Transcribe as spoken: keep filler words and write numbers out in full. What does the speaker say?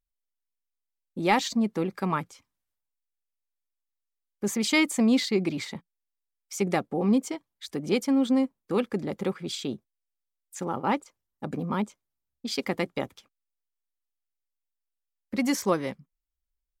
Я ж не только мать. Посвящается Мише и Грише. Всегда помните, что дети нужны только для трех вещей: целовать, обнимать и щекотать пятки. Предисловие.